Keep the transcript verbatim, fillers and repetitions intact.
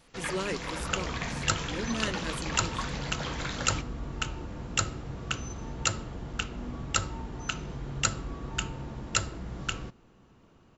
His life is gone. No man has intention.